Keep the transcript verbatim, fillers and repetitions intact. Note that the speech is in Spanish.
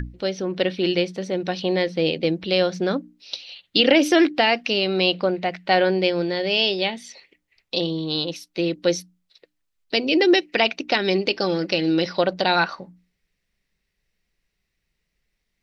pues un perfil de estas en páginas de, de empleos, ¿no? Y resulta que me contactaron de una de ellas, eh, este, pues vendiéndome prácticamente como que el mejor trabajo.